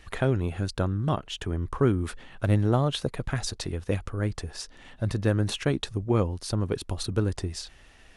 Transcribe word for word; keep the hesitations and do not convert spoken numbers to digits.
Kony has done much to improve and enlarge the capacity of the apparatus and to demonstrate to the world some of its possibilities.